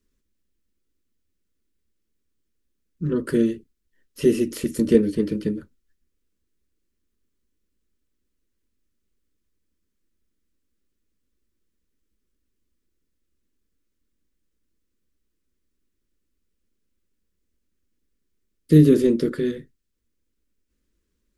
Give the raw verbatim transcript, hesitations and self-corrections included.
Ok. Sí, sí, sí, te entiendo, sí, te entiendo. Sí, yo siento que,